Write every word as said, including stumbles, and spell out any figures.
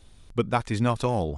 But that is not all.